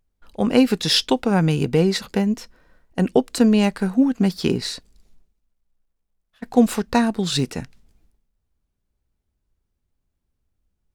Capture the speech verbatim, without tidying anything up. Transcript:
om even te stoppen waarmee je bezig bent en op te merken hoe het met je is. Ga comfortabel zitten.